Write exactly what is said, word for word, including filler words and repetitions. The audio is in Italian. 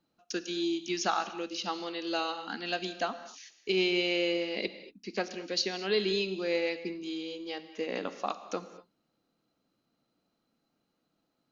di, di usarlo, diciamo, nella, nella vita. E, e più che altro mi piacevano le lingue, quindi niente, l'ho fatto.